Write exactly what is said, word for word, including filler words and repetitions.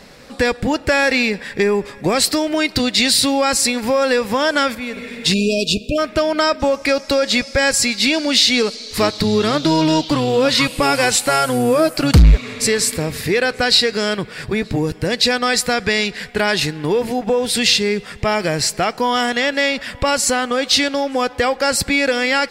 É putaria, eu gosto muito disso, assim vou levando a vida. Dia de plantão na boca, eu tô de peça e de mochila, faturando lucro hoje pra gastar no outro dia. Sexta-feira tá chegando, o importante é nós tá bem. Traje novo, bolso cheio, pra gastar com a neném. Passa a noite no motel com as piranha.